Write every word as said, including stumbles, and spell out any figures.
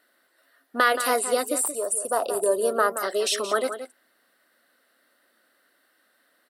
مرکزیت سیاسی و اداری منطقه شمال